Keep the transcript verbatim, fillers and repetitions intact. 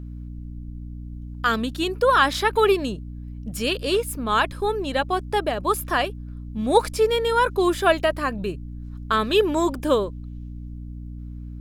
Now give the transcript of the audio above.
আমি কিন্তু আশা করিনি যে এই স্মার্ট হোম নিরাপত্তা ব্যবস্থায় মুখ চিনে নেওয়ার কৌশলটা থাকবে। আমি মুগ্ধ!